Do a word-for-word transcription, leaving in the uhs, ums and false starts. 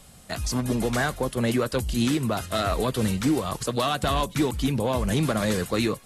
Kwa sababu ngoma yako watu wanaijua, hata ukiimba uh, watu wanaijua, kwa sababu hata wao pia ukiimba wao wanaimba na wewe. Kwa hiyo